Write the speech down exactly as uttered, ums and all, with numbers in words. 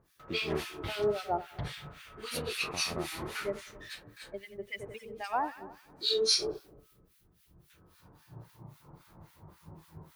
Elimde tespihinde var mı?